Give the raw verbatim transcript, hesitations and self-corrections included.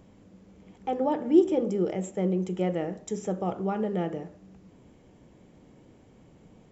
and what we can do as standing together to support one another